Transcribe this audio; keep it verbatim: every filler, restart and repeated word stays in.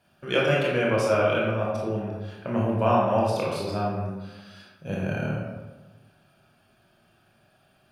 Jag tänker mig bara så här, jag menar att hon, ja, men hon vann All Stars och sen eh,